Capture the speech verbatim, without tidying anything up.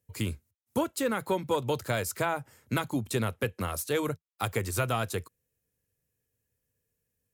Poďte na kompot bodka es ká, nakúpte nad pätnásť eur a keď zadáte